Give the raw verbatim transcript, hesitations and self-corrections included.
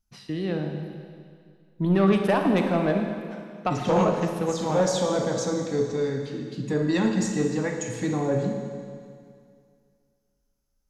C'est euh, minoritaire, mais quand même. Et Parfois, on va te toi, rester si on retourner. reste sur la personne que te- qui, qui t'aime bien, qu'est-ce qu'elle dirait que tu fais dans la vie?